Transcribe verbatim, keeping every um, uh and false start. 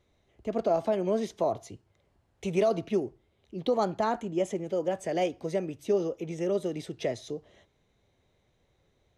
ti ha portato a fare numerosi sforzi. Ti dirò di più, il tuo vantarti di essere diventato grazie a lei così ambizioso e desideroso di successo